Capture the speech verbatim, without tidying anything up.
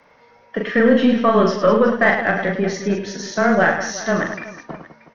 The trilogy follows Boba Fett after he escapes the Sarlacc's stomach.